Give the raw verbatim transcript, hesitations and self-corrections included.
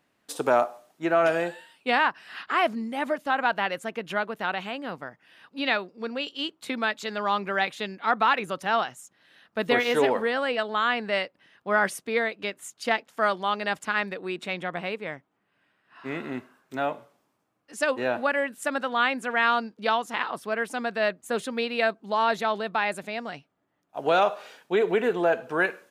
about, you know what I mean? Yeah. I have never thought about that. It's like a drug without a hangover. You know, when we eat too much in the wrong direction, our bodies will tell us. But there isn't sure. really a line that where our spirit gets checked for a long enough time that we change our behavior. Mm-mm. No. So yeah. what are some of the lines around y'all's house? What are some of the social media laws y'all live by as a family? Well, we, we didn't let Britt